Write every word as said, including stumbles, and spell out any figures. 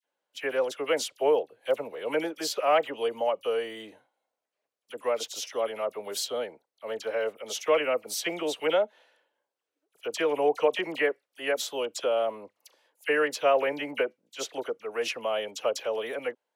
Gee, Alex, we've been spoiled, haven't we? I mean, this arguably might be the greatest Australian Open we've seen. I mean, to have an Australian Open singles winner, that Dylan Alcott didn't get the absolute um, fairy tale ending, but just look at the resume and totality and the